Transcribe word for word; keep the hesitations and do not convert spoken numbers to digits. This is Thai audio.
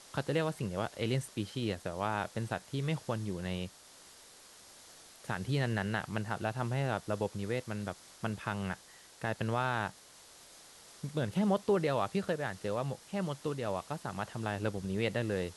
เขาจะเรียกว่าสิ่งนี้ว่าเอเลียนสปีชีส์แต่ว่าเป็นสัตว์ที่ไม่ควรอยู่ในสถานที่นั้นๆน่ะมันแล้วทำให้แบบระบบนิเวศมันแบบมันพังอ่ะกลายเป็นว่าเหมือนแค่มดตัวเดียวอ่ะพี่เคยไปอ่านเจอว่าแค่มดตัวเดียวอ่ะก็สามารถทำลายระบบนิเวศได้เลย